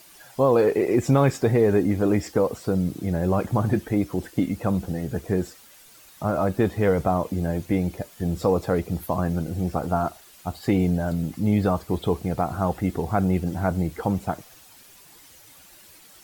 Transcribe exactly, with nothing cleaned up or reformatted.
Well, it, it's nice to hear that you've at least got some, you know, like-minded people to keep you company, because I, I did hear about, you know, being kept in solitary confinement and things like that. I've seen um, news articles talking about how people hadn't even had any contact